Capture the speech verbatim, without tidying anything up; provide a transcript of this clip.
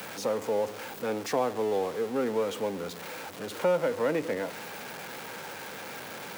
so forth, then tribal law. It really works wonders. It's perfect for anything.